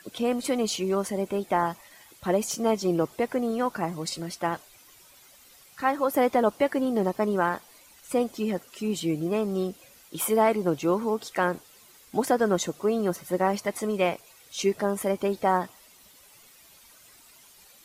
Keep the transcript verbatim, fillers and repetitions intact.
刑務所に収容されていたパレスチナ人ろっぴゃくにんを解放しました。解放されたろっぴゃくにんの中には、せんきゅうひゃくきゅうじゅうにねんにイスラエルの情報機関、モサドの職員を殺害した罪で収監されていた